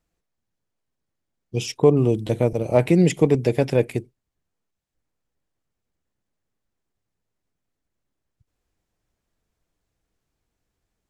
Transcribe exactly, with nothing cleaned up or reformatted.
مش كل الدكاترة أكيد، مش كل الدكاترة كده.